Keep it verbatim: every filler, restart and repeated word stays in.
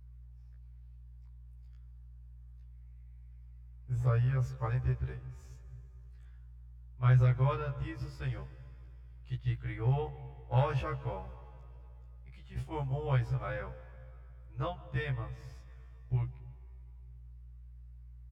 Isaías quarenta e três. Mas agora diz o Senhor, que te criou, ó Jacó, e que te formou, ó Israel: não temas, porque,